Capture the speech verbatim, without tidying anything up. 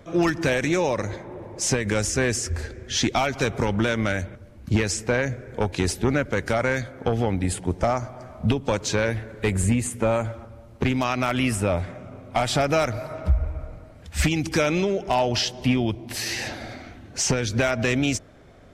ulterior se găsesc și alte probleme, este o chestiune pe care o vom discuta după ce există prima analiză. Așadar, fiindcă nu au știut să-și dea demisia